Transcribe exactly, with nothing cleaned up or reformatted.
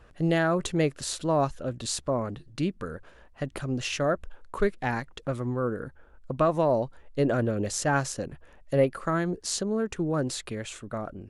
And now, to make the slough of despond deeper, had come the sharp, quick act of a murder, above all, an unknown assassin, and a crime similar to one scarce forgotten.